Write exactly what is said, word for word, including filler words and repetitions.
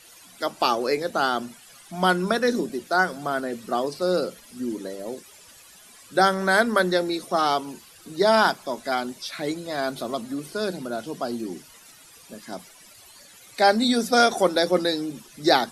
กระเป๋าเองก็ตามมันไม่ได้ถูกติดตั้งมาในเบราว์เซอร์อยู่แล้วดังนั้นมันยังมีความยากต่อการใช้งานสำหรับยูเซอร์ธรรมดาทั่วไปอยู่นะครับการที่ยูเซอร์คนใดคนหนึ่งอยาก